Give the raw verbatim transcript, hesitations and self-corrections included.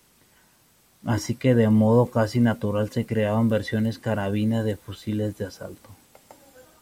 Así que de modo casi natural se creaban versiones carabinas de fusiles de asalto.